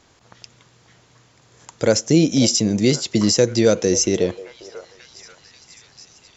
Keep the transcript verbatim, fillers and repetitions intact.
простые истины двести пятьдесят девятая серия